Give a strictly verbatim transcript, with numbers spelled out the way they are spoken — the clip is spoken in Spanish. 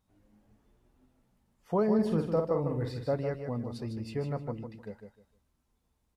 Fue en su etapa universitaria cuando se inició en la política.